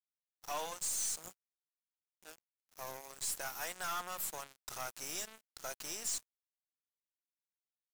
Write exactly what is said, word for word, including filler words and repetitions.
aus, aus der Einnahme von Dragen, Drages,